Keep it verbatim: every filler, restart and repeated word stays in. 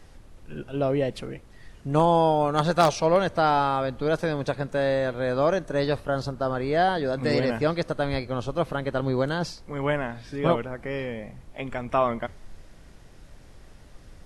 lo había hecho bien. No, no has estado solo en esta aventura, has tenido mucha gente alrededor, entre ellos Fran Santamaría, ayudante de dirección, que está también aquí con nosotros. Fran, ¿qué tal? Muy buenas. Muy buenas, sí, bueno, la verdad que encantado, encantado.